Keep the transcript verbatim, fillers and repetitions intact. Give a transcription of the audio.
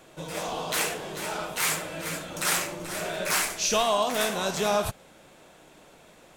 شاه نجف